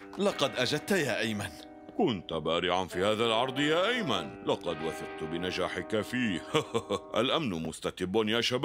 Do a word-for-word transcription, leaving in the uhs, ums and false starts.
لقد أجدت يا أيمن. كنت بارعا في هذا العرض يا أيمن، لقد وثقت بنجاحك فيه. الأمن مستتب يا شباب.